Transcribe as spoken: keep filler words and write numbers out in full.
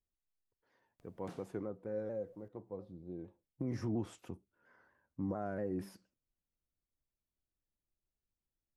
Eu posso estar sendo até, como é que eu posso dizer? Injusto, mas